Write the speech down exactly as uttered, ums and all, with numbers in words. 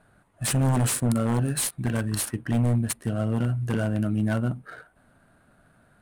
Es uno de los fundadores de la disciplina investigadora de la denominada